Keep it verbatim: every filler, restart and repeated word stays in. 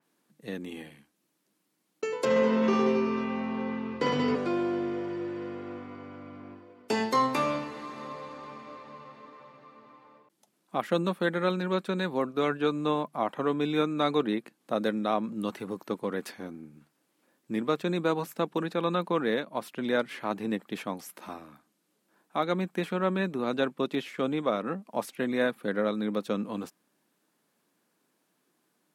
애니에. আসন্ন ফেডারেল নির্বাচনে ভোট দেওয়ার জন্য আঠারো মিলিয়ন নাগরিক তাদের নাম নথিভুক্ত করেছেন। নির্বাচনী ব্যবস্থা পরিচালনা করে অস্ট্রেলিয়ার স্বাধীন একটি সংস্থা। আগামী তেসরা মে দু হাজার পঁচিশ শনিবার অস্ট্রেলিয়ায় ফেডারেল নির্বাচন অনুষ্ঠিত